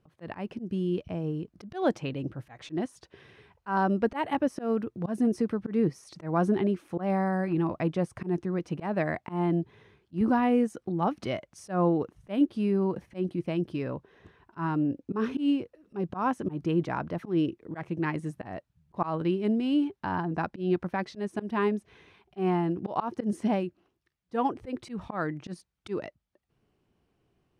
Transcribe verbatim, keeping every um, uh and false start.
that I can be a debilitating perfectionist. Um, but that episode wasn't super produced. There wasn't any flair. You know, I just kind of threw it together and you guys loved it. So thank you, thank you, thank you. Um, my my boss at my day job definitely recognizes that quality in me uh, about being a perfectionist sometimes, and will often say, don't think too hard, just do it.